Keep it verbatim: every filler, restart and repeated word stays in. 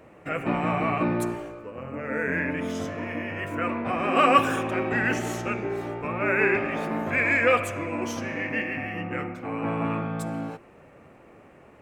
Erwarmt, weil ich sie verachten müssen, weil ich wertlos sie erkannt.